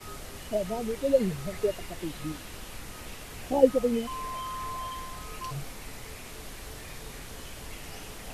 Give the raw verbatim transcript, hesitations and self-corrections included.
แต่บ้านนี้ก็ยังเห็นทำตัวปกติดีใครจะไปรู้